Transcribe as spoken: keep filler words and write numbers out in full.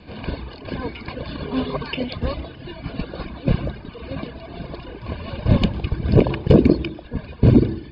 Oh, okay.